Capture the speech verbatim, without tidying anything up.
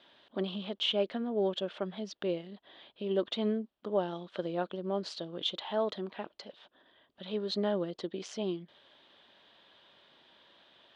When he had shaken the water from his beard, he looked in the well for the ugly monster which had held him captive, but he was nowhere to be seen.